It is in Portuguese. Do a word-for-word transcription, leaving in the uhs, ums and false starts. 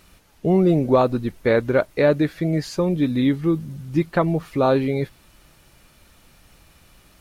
Um linguado de pedra é a definição de livro de camuflagem efetiva.